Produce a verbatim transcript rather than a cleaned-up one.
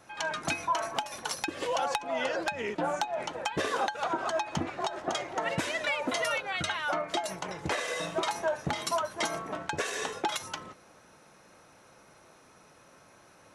Watching the inmates. What are the inmates doing right now?